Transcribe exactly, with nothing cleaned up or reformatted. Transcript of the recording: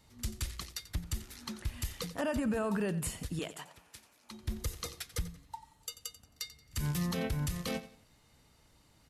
Radio Beograd jedan.